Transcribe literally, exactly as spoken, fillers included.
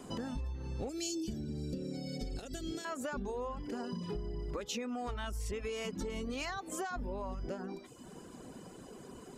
Да, у меня одна забота, почему на свете нет завода.